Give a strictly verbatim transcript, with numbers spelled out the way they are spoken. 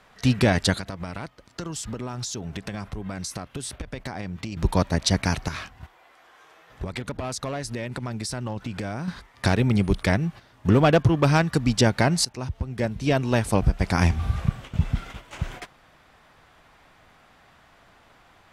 tiga Jakarta Barat terus berlangsung di tengah perubahan status P P K M di Ibu Kota Jakarta. Wakil Kepala Sekolah S D N Kemanggisan nol tiga, Karim menyebutkan belum ada perubahan kebijakan setelah penggantian level P P K M.